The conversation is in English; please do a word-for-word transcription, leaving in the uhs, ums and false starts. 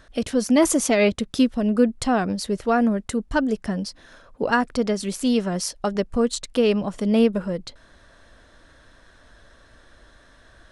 It was necessary to keep on good terms with one or two publicans who acted as receivers of the poached game of the neighborhood.